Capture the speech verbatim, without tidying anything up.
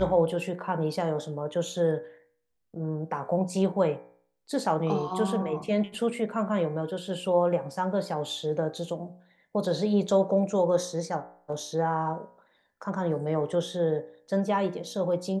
之后就去看一下有什么就是嗯打工机会，至少你就是每哦，天出去看看有没有就是说两三个小时的这种，或者是一周工作个十小时啊，看看有没有就是增加一点社会经